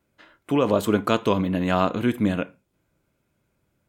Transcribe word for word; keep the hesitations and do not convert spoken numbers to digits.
tulevaisuuden katoaminen ja rytmien